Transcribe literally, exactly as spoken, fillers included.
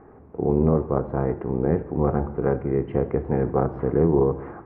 Un nor ba saetumներ, Բումերանգ ծրագիրը Չերքեսները բացել է, որ